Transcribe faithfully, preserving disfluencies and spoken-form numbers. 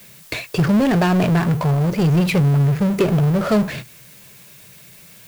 Thì không biết là ba mẹ bạn có thể di chuyển bằng cái phương tiện đó được không?